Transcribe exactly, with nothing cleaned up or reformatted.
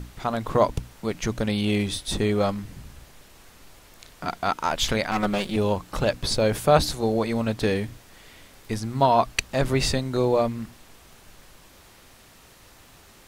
pan and crop, which you're going to use to um, uh, actually animate your clip. So first of all, what you want to do is mark every single um,